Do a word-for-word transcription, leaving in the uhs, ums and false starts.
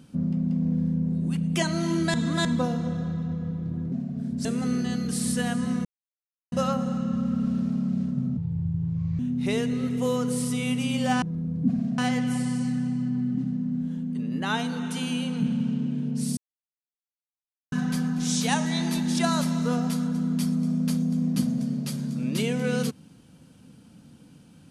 We can remember swimming in December, heading for the city lights in nineteen, sharing each other nearer.